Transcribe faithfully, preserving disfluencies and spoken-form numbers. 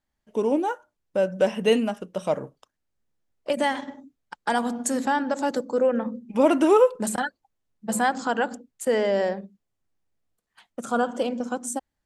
كورونا فاتبهدلنا في التخرج. ايه ده؟ انا كنت فعلا دفعة الكورونا. برضو. بس انا بس انا اتخرجت اتخرجت امتى؟ اتخرجت السنة